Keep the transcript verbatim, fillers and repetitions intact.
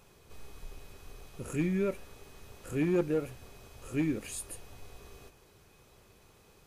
Guur, guurder, guurst.